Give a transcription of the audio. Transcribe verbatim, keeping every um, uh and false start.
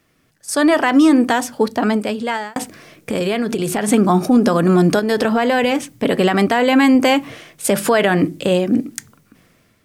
Son herramientas justamente aisladas que deberían utilizarse en conjunto con un montón de otros valores, pero que lamentablemente se fueron eh,